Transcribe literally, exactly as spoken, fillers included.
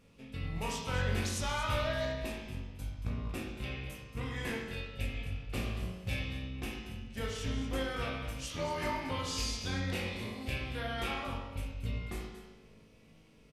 Mustang Sally, look here. Guess you better slow your Mustang down.